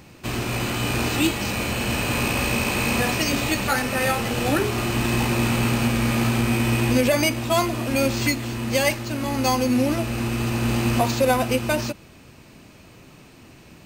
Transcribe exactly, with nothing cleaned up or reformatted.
Ensuite, verser du sucre à l'intérieur du moule. Ne jamais prendre le sucre directement dans le moule, or cela efface